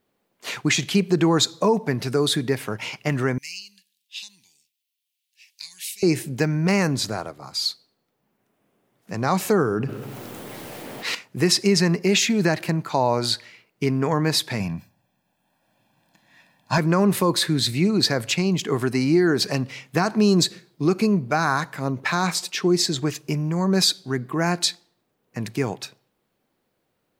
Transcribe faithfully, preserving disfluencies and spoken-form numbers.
We should keep the doors open to those who differ and remain humble. Our faith demands that of us. And now third, this is an issue that can cause enormous pain. I've known folks whose views have changed over the years, and that means looking back on past choices with enormous regret and guilt.